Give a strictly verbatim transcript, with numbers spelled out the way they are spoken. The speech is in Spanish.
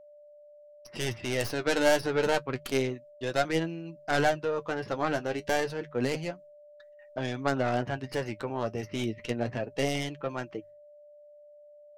Sí, sí, eso es verdad, eso es verdad, porque yo también hablando, cuando estamos hablando ahorita de eso del colegio, a mí me mandaban sándwiches así como vos decís, que en la sartén, con mantequilla